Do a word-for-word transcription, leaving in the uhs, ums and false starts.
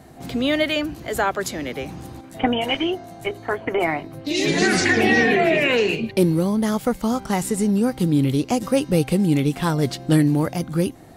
Community is opportunity. Community is perseverance. Choose community. Enroll now for fall classes in your community at Great Bay Community College. Learn more at Great